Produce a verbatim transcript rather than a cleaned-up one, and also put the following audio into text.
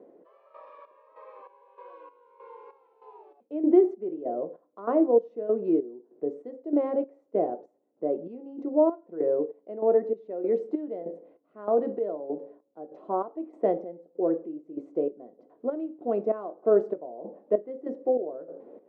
In this video, I will show you the systematic steps that you need to walk through in order to show your students how to build a topic sentence or thesis statement. Let me point out, first of all, that this is for